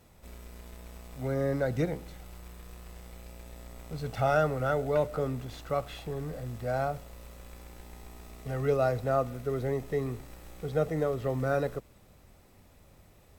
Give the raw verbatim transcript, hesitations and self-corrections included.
when I didn't. There was a time when I welcomed destruction and death. And I realize now that there was anything, there was nothing that was romantic about